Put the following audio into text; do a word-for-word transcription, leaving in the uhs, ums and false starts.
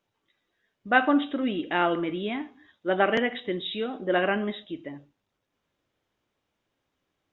Va construir a Almeria la darrera extensió de la Gran Mesquita.